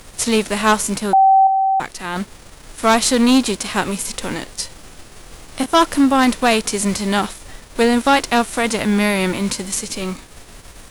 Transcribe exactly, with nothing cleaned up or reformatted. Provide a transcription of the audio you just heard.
to leave the house until back down, for I shall need you to help me sit on it. If our combined weight isn't enough, we'll invite Elfreda and Miriam into the sitting.